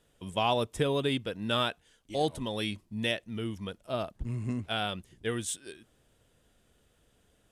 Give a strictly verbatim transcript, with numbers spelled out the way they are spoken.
volatility, but not yeah. ultimately net movement up. Mm-hmm. Um, there was